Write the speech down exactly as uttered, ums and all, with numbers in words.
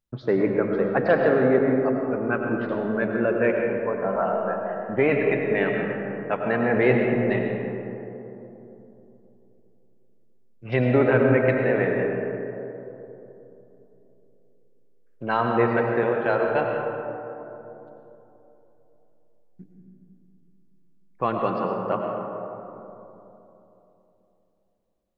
सही, एकदम सही। अच्छा चलो, ये अब मैं पूछता हूँ, मेरे को लग रहा है कि तुमको ज्यादा आता है। वेद कितने हैं अपने अपने में वेद कितने हैं? हिंदू धर्म में कितने वेद हैं? नाम दे सकते हो चारों का? कौन कौन सा बताओ।